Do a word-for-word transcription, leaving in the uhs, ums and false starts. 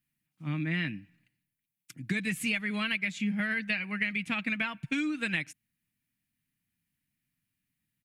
Amen. Good to see everyone. I guess you heard that we're going to be talking about poo the next